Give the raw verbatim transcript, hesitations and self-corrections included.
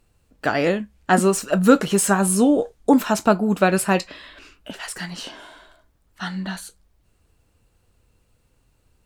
geil. Also es wirklich, es war so unfassbar gut, weil das halt, ich weiß gar nicht, wann das